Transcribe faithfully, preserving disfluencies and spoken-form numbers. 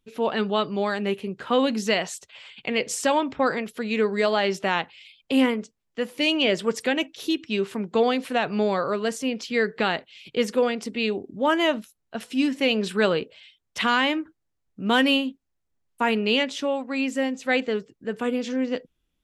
and want more, and they can coexist. And it's so important for you to realize that. And the thing is, what's going to keep you from going for that more or listening to your gut is going to be one of a few things, really. Time, money, financial reasons, right? The, the financial reason,